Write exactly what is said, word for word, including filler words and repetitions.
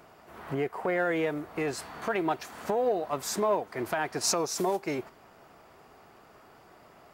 The aquarium is pretty much full of smoke. In fact, it's so smoky